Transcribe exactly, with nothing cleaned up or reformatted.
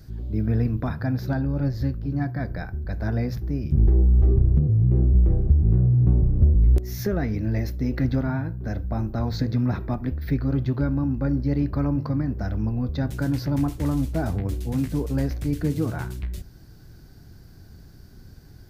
Dilimpahkan selalu rezekinya kakak, kata Lesti. Selain Lesti Kejora, terpantau sejumlah publik figur juga membanjiri kolom komentar mengucapkan selamat ulang tahun untuk Lesti Kejora.